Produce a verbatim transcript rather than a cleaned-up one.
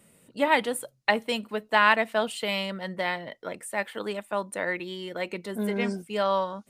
Yeah, I just I think with that, I felt shame, and then, like, sexually, I felt dirty, like, it just didn't Mm. feel